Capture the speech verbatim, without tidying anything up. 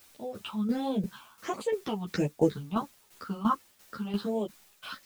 어 저는 학생 때부터 했거든요. 그 학 그래서